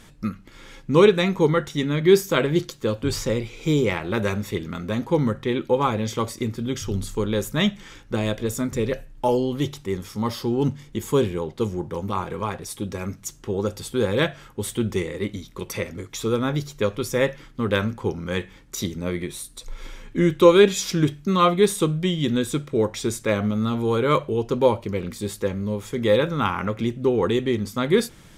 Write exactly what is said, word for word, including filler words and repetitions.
Når den kommer tiende august, så er det viktig at du ser hele den filmen. Den kommer til å være en slags introduksjonsforelesning, der jeg presenterer all viktig informasjon i forhold til hvordan det er å være student på dette studere, og studere I K T-MOOC. Så den er viktig at du ser når den kommer tiende august. Utover slutten av august så begynner supportsystemene våre og tilbakemeldingssystemene å fungere. Den er nok litt dårlig I begynnelsen av august,